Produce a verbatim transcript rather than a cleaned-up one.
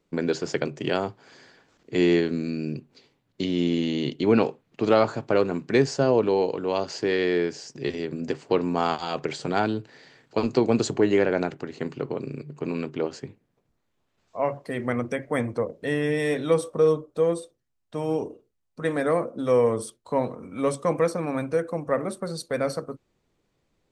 venderse esa cantidad. Eh, y, y bueno, ¿tú trabajas para una empresa o lo, lo haces eh, de forma personal? ¿Cuánto, cuánto se puede llegar a ganar, por ejemplo, con, con un empleo así? Ok, bueno, te cuento. Eh, los productos, tú primero los, co- los compras al momento de comprarlos, pues esperas